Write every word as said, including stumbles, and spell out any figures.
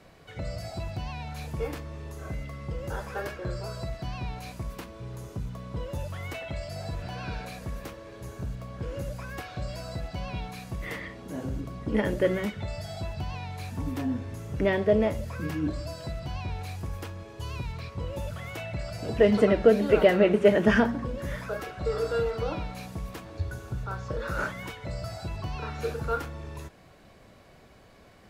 İşte atladık bunu. ഞാൻ തന്നെ ഞാൻ തന്നെ ഫ്രണ്ട്സിനെ കൊതിപ്പിക്കാൻ വേണ്ടി ചെയ്തതാ.